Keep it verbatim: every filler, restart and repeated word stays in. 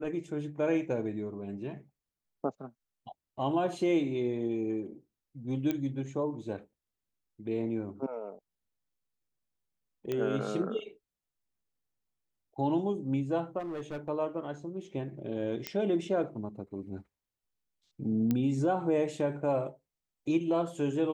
yaştaki çocuklara hitap ediyor bence. Ama şey e, Güldür Güldür Show güzel. Beğeniyorum. Hı. E, Ee, şimdi konumuz mizahtan ve şakalardan açılmışken e, şöyle bir şey aklıma takıldı. Mizah veya şaka illa sözel